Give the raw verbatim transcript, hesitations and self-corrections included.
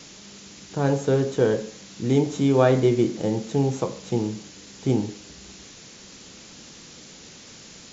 Tan Ser Cher Lim Chee Wai David and Chng Seok Tin